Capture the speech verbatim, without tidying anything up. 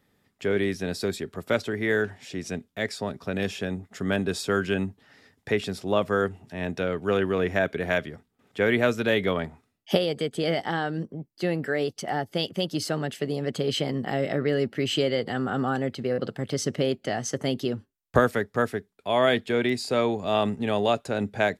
Jody's an associate professor here. She's an excellent clinician, tremendous surgeon. Patients love her, and uh, really, really happy to have you. Jody, how's the day going? Hey, Aditya. Um, doing great. Uh, thank, thank you so much for the invitation. I, I really appreciate it. I'm, I'm honored to be able to participate. Uh, so thank you. Perfect. Perfect. All right, Jody. So, um, you know, a lot to unpack